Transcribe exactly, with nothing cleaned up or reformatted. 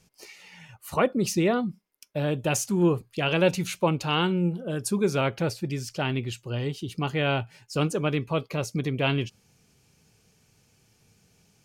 Freut mich sehr, äh, dass du ja relativ spontan äh, zugesagt hast für dieses kleine Gespräch. Ich mache ja sonst immer den Podcast mit dem Daniel